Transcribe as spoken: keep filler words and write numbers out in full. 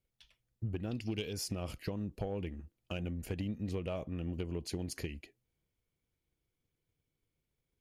Benannt wurde es nach John Paulding, einem verdienten Soldaten im Revolutionskrieg.